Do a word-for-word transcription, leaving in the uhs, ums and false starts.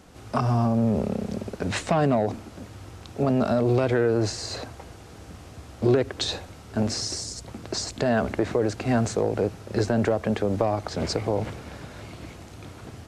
um, final, when a letter is licked and s stamped before it is canceled, it is then dropped into a box, and it's a whole